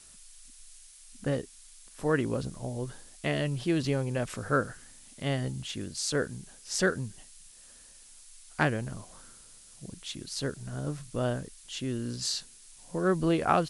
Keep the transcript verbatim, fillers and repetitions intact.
that forty wasn't old, and he was young enough for her, and she was certain, certain, I don't know what she was certain of, but she was horribly obstinate